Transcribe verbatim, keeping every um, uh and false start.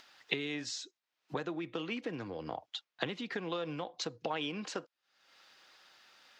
is whether we believe in them or not. And if you can learn not to buy into